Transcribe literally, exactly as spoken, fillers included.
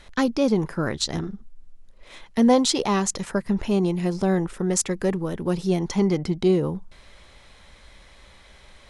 I did encourage him." And then she asked if her companion had learned from Mister Goodwood what he intended to do.